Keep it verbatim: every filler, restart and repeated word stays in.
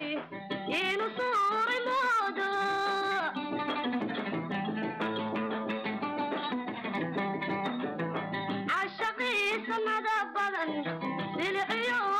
ಏನು ಸೂರಿ ಮೋದು عشقي سمد بدن